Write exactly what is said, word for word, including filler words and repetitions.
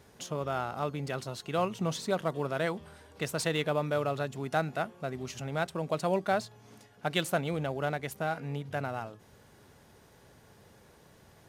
d'El Vince i els Esquirols. No sé si els recordareu, aquesta sèrie que vam veure als anys vuitanta, de dibuixos animats, però en qualsevol cas, aquí els teniu inaugurant aquesta nit de Nadal.